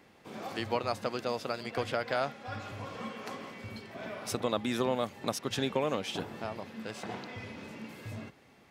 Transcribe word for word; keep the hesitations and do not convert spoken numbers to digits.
Výborná stabilita zo strany Mikolčáka. Se to nabízelo na naskočený koleno ještě. Áno, presne.